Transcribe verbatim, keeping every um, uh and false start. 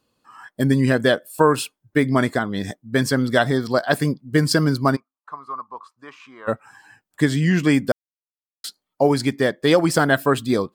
And then you have that first big money contract. Ben Simmons got his. I think Ben Simmons' money comes on the books this year because usually the always get that. They always sign that first deal.